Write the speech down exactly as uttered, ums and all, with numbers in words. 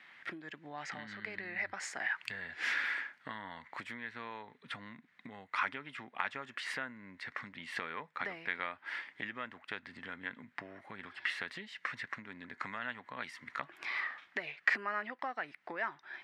분들을 모아서 음. 소개를 해봤어요. 네. 어, 그 중에서 정, 뭐 가격이 조, 아주 아주 비싼 제품도 있어요. 가격대가 네. 일반 독자들이라면 뭐가 이렇게 비싸지 싶은 제품도 있는데 그만한 효과가 있습니까? 네, 그만한 효과가 있고요.